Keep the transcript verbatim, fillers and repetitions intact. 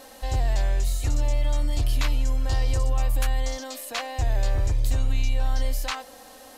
You hate on the kid, you mad your wife had an affair. To be honest, I